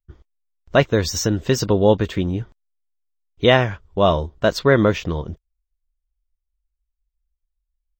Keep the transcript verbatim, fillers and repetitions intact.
Like there's this invisible wall between you. Yeah, well, that's where emotional